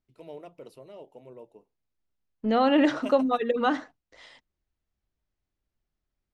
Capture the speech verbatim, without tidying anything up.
¿Y como una persona o como loco? No, no, no, como lo más,